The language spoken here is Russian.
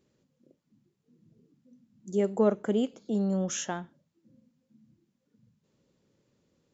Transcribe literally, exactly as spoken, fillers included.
егор крид и нюша